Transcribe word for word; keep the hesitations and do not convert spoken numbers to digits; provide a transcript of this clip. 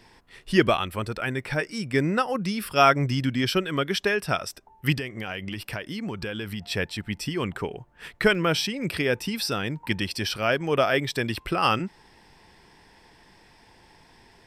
Hier beantwortet eine K I genau die Fragen, die du dir schon immer gestellt hast. Wie denken eigentlich K I-Modelle wie ChatGPT und Co.? Können Maschinen kreativ sein, Gedichte schreiben oder eigenständig planen?